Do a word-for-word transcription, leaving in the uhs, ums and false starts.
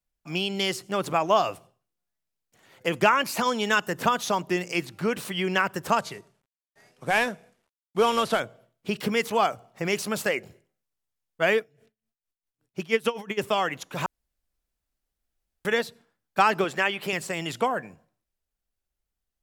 meanness. No, it's about love. If God's telling you not to touch something, it's good for you not to touch it. Okay? We all know, sorry. He commits what? He makes a mistake. Right? He gives over the authority. For this, God goes, now you can't stay in this garden.